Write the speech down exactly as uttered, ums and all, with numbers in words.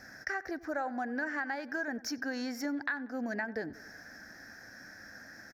खाख्रिफोराव मोननो हानाय गोरोनथि गैयैजों आं गोमोनांदों।